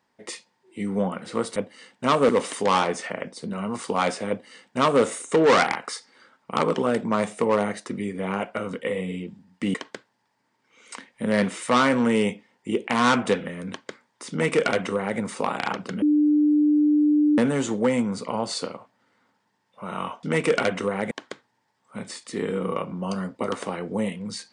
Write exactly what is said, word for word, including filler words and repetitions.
you want. So let's now the fly's head. So now I have a fly's head. Now the thorax. I would like my thorax to be that of a beak. And then finally the abdomen. Let's make it a dragonfly abdomen. And there's wings also. Wow. Make it a dragon. Let's do a monarch butterfly wings.